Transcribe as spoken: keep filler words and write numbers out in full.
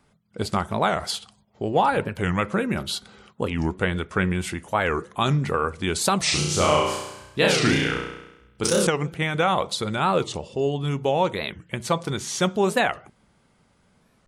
it's not going to last. Well, why? I've been paying my premiums. Well, you were paying the premiums required under the assumptions of yesteryear. But those haven't panned out, so now it's a whole new ballgame. And something as simple as that.